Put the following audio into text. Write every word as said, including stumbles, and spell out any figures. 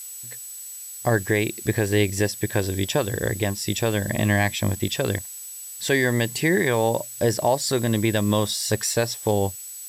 are great because they exist because of each other, or against each other, or interaction with each other. So your material is also going to be the most successful